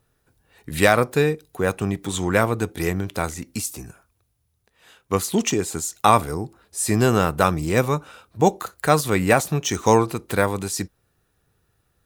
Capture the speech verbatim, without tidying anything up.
Вярата е, която ни позволява да приемем тази истина. В случая с Авел, сина на Адам и Ева, Бог казва ясно, че хората трябва да си